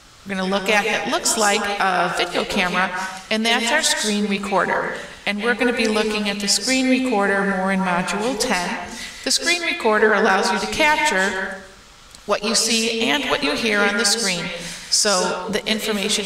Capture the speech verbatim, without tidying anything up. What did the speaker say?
We're going to look at, it looks like a video camera, and that's our screen recorder. And we're going to be looking at the screen recorder more in Module ten. The screen recorder allows you to capture what you see and what you hear on the screen. So the information